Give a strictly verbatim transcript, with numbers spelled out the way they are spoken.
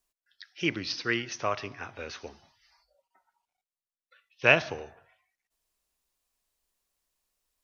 Hebrews three, starting at verse one. Therefore,